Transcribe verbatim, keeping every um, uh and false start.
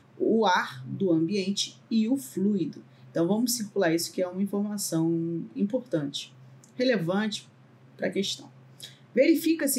o ar do ambiente e o fluido. Então, vamos circular isso, que é uma informação importante, relevante para a questão. Verifica-se